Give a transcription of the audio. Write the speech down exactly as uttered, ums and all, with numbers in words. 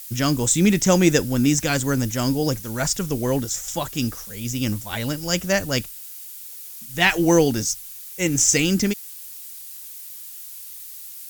jungle. So you mean to tell me that when these guys were in the jungle, like, the rest of the world is fucking crazy and violent like that? Like, that world is insane to me.